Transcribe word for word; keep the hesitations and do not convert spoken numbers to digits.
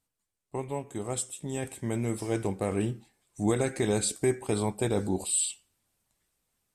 Pendant que Rastignac manœuvrait dans Paris, voilà quel aspect présentait la Bourse.